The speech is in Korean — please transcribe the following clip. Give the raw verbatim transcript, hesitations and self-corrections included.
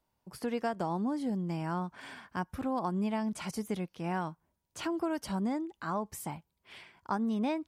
목소리가 너무 좋네요. 앞으로 언니랑 자주 들을게요. 참고로 저는 아홉 살, 언니는